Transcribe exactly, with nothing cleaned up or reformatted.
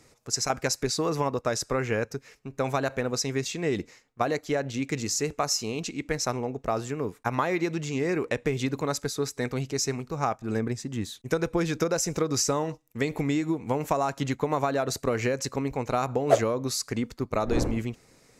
Você sabe que as pessoas vão adotar esse projeto, então vale a pena você investir nele. Vale aqui a dica de ser paciente e pensar no longo prazo de novo. A maioria do dinheiro é perdido quando as pessoas tentam enriquecer muito rápido, lembrem-se disso. Então depois de toda essa introdução, vem comigo, vamos falar aqui de como avaliar os projetos e como encontrar bons jogos cripto para dois mil e vinte.